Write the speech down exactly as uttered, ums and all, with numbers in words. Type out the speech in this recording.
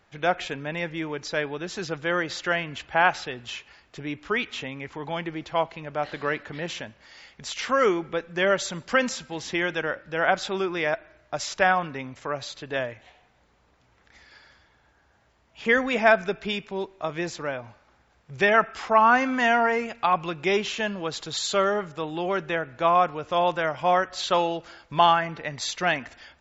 introduction, many of you would say, well, this is a very strange passage to be preaching if we're going to be talking about the Great Commission. It's true, but there are some principles here that are, that are absolutely astounding for us today. Here we have the people of Israel. Their primary obligation was to serve the Lord their God with all their heart, soul, mind, and strength.